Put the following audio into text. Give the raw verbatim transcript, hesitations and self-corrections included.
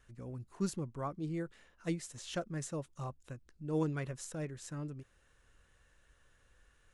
ago, when Kuzma brought me here, I used to shut myself up that no one might have sight or sound of me.